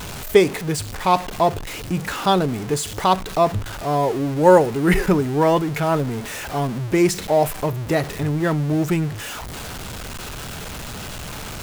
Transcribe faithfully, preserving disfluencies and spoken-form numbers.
fake, this propped up economy, this propped up uh, world, really, world economy um, based off of debt. And we are moving